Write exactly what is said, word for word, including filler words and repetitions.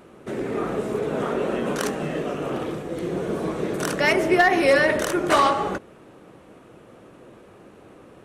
Guys, we are here to talk